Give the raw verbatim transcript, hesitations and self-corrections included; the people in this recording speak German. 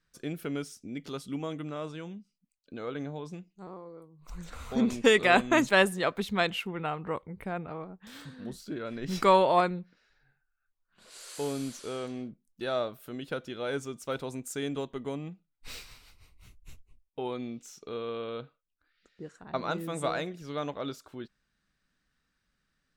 infamous Niklas-Luhmann-Gymnasium in Oerlinghausen. Oh. Und, Digga, ähm, ich weiß nicht, ob ich meinen Schulnamen droppen kann, aber... Musst du ja nicht. Go on. Und ähm, ja, für mich hat die Reise zweitausendzehn dort begonnen. Und äh, am Anfang war eigentlich sogar noch alles cool.